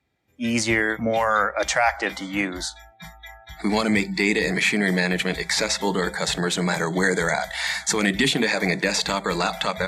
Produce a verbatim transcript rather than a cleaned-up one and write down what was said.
easier, more attractive to use. We want to make data and machinery management accessible to our customers no matter where they're at. So in addition to having a desktop or laptop